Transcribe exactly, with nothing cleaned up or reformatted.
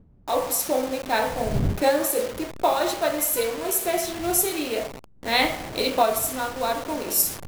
ao se comunicar com o câncer, que pode parecer uma espécie de grosseria, né? Ele pode se magoar com isso.